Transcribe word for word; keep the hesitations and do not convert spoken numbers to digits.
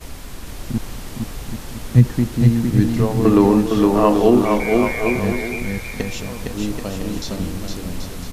Equity, withdrawal loans are also refinancing.